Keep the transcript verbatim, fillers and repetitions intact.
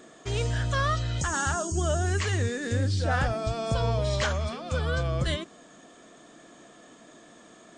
I was in shock. So shocked.